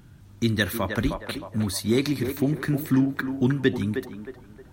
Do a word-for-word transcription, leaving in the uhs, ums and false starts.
In der Fabrik muss jeglicher Funkenflug unbedingt